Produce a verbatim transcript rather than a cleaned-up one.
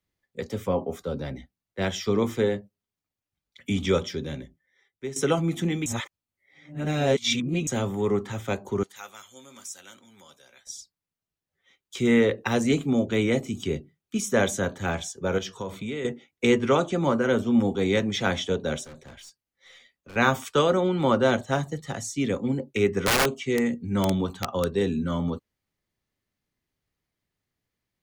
اتفاق افتادنه، در شرف ایجاد شدنه. به اصطلاح میتونیم بگیم چی تصور و تفکر و توهم مثلا اون مادر است که از یک موقعیتی که بیست درصد ترس براش کافیه، ادراک مادر از اون موقعیت میشه هشتاد درصد ترس. رفتار اون مادر تحت تأثیر اون ادراک نامتعادل نامت